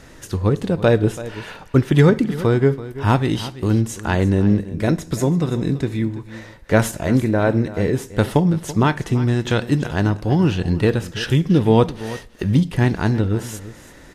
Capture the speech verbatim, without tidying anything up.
dass du heute dabei bist. Und für die heutige Folge habe ich uns einen ganz besonderen Interviewgast eingeladen. Er ist Performance Marketing Manager in einer Branche, in der das geschriebene Wort wie kein anderes